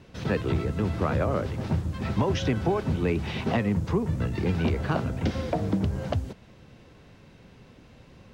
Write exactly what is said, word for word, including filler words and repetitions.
Definitely a new priority. Most importantly, an improvement in the economy.